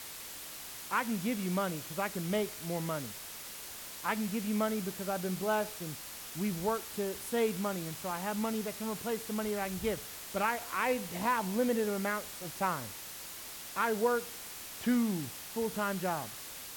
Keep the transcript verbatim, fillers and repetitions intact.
I can give you money because I can make more money. I can give you money because I've been blessed and we've worked to save money, and so I have money that can replace the money that I can give. But I, I have limited amounts of time. I work two full-time jobs.